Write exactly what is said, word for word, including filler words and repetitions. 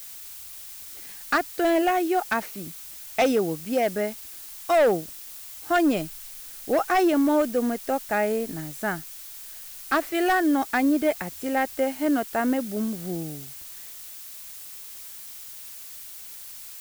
Atɔe la yɔ afi eye wòbiae be, o, xɔ̃nye, wo ayemɔwo dometɔ kae nàzã? Afi la nɔ anyi ɖe ati la te henɔ tame bum ʋuu.